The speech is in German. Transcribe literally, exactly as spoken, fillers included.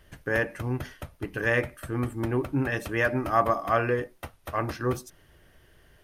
Verspätung beträgt fünf Minuten, es werden aber alle Anschlusszüge